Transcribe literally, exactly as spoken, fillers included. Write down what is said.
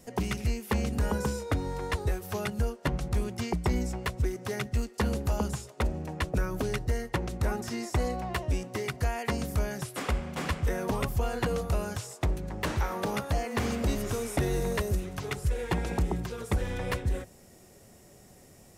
Believe in us. Them for no do the things we then do to us. Now we there, don't you say we they carry first. They won't follow us. I want enemies to say.